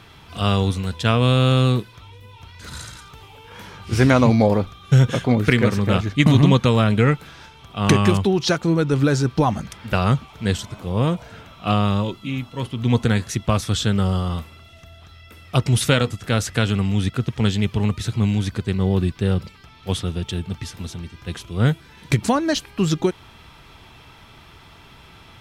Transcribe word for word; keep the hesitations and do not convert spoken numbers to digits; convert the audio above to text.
А, означава... Земя на умора. Ако може примерно, да. Идва uh-huh. думата Langer. А... Какъвто очакваме да влезе Пламен. Да, нещо такова. А, и просто думата някак си пасваше на атмосферата, така да се каже, на музиката, понеже ние първо написахме музиката и мелодиите, а после вече написахме самите текстове. Какво е нещото, за което